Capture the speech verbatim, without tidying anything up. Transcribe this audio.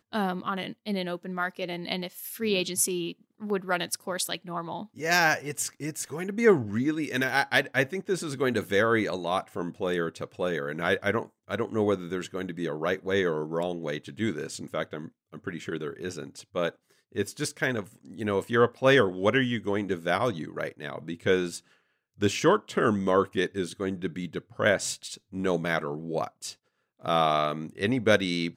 um, on an, in an open market and, and if free agency would run its course like normal. Yeah, it's it's going to be a really, and I I, I think this is going to vary a lot from player to player, and I, I don't I don't know whether there's going to be a right way or a wrong way to do this. In fact, I'm I'm pretty sure there isn't, but it's just kind of, you know, if you're a player, what are you going to value right now? Because the short-term market is going to be depressed no matter what. Um, anybody